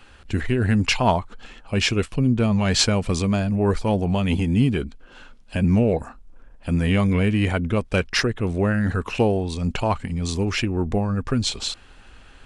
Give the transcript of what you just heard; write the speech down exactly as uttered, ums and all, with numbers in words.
To hear him talk, I should have put him down myself as a man worth all the money he needed, and more. And the young lady had got that trick of wearing her clothes and talking as though she were born a princess.